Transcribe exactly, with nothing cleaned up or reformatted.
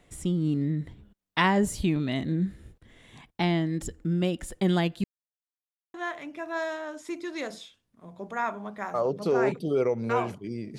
seen as human and makes, and like you... Em cada sítio desses. Ou comprava uma casa. Ah, outro era o melhor.